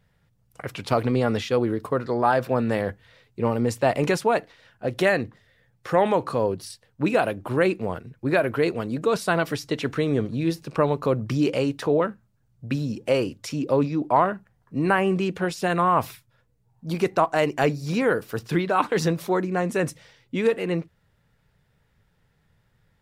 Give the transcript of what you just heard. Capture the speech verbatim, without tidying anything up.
After talking to me on the show, we recorded a live one there. You don't want to miss that. And guess what? Again, promo codes. We got a great one. We got a great one. You go sign up for Stitcher Premium. Use the promo code B A T O U R, B A T O U R, ninety percent off. You get the, a, a year for three dollars and forty-nine cents. You get an